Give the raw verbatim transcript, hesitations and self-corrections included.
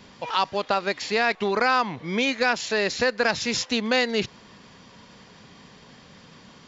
Από τα δεξιά του Ραμ, Μίγας, σέντρα συστημένη.